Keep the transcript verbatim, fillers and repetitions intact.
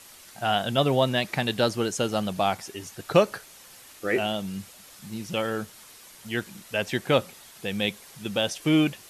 Uh, another one that kind of does what it says on the box is the Cook. Right. Um, these are your, that's your Cook. They make the best food.